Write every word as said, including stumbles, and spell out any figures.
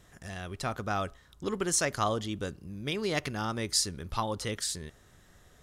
Uh, we talk about a little bit of psychology, but mainly economics and, and politics and